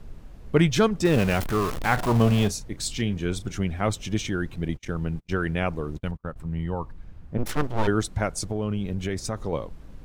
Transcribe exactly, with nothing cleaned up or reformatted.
But he jumped in after acrimonious exchanges between House Judiciary Committee Chairman Jerry Nadler, the Democrat from New York, and Trump lawyers Pat Cipollone and Jay Sekulow.